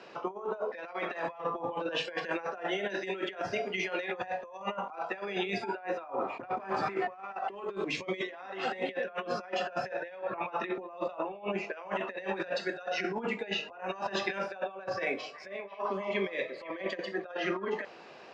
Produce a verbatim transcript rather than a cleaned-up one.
toda, terá um intervalo por conta das festas natalinas e no dia cinco de janeiro retorna até o início das aulas. Para participar, todos os familiares têm que entrar no site da CEDEL para matricular os alunos, onde teremos atividades lúdicas para nossas crianças e adolescentes, sem o alto rendimento, somente atividades lúdicas.